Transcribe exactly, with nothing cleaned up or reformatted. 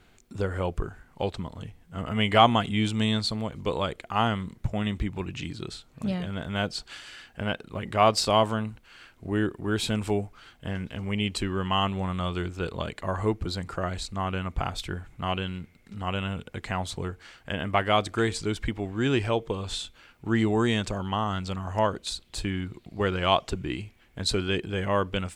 their helper, ultimately. I mean, God might use me in some way, but, like, I'm pointing people to Jesus. Like, yeah. And, and that's, and that, like, God's sovereign. We're we're sinful, and, and we need to remind one another that, like, our hope is in Christ, not in a pastor, not in not in a, a counselor. And, and by God's grace, those people really help us reorient our minds and our hearts to where they ought to be. And so they, they are benefit.